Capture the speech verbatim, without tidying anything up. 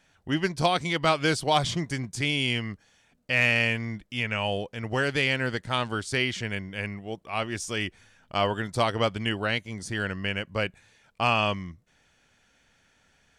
We've been talking about this Washington team and, you know, and where they enter the conversation. And, and we'll obviously uh, we're going to talk about the new rankings here in a minute. But um,